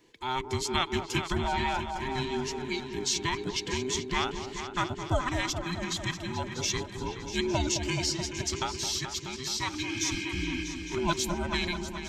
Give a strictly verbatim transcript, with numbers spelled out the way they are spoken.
Het is nou niet te verlaten, en is weak and standards games you got. Not forecast to use fifty-one percent. In most cases, it's about sixty to seventy percent. What's the remaining